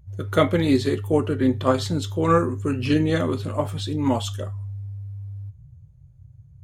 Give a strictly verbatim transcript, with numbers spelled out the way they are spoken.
The company is headquartered in Tysons Corner, Virginia with an office in Moscow.